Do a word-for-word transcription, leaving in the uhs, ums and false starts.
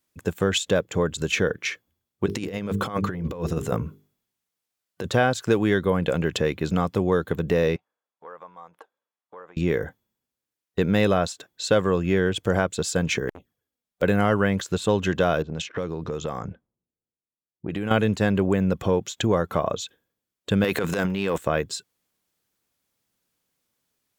the first step towards the church, with the aim of conquering both of them. The task that we are going to undertake is not the work of a day, or of a month, or of a year. It may last several years, perhaps a century, but in our ranks the soldier dies and the struggle goes on. We do not intend to win the popes to our cause, to make of them neophytes